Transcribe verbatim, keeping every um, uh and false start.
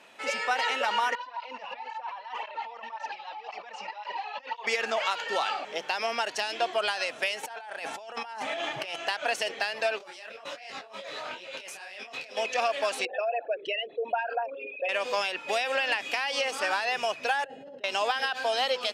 Participar en la marcha en defensa a las reformas y la biodiversidad del gobierno actual. Estamos marchando por la defensa a las reformas que está presentando el gobierno Petro y que sabemos que muchos opositores pues quieren tumbarlas, pero con el pueblo en la calle se va a demostrar que no van a poder y que